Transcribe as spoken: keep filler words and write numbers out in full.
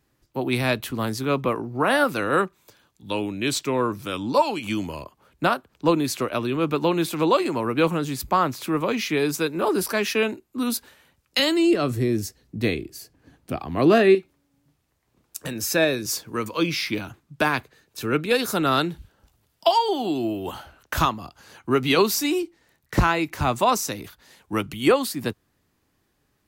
what we had two lines ago, but rather lo nistor velo yuma. Not lo nistor el yuma, but lo nistor velo yuma. Rabbi Yochanan's response to Rav Oishia is that no, this guy shouldn't lose any of his days. V'amar lei, and says Rav Oishia back to Rabbi Yochanan, oh, comma, Rabbi Yossi kai kavosech. Rabbi Yossi, the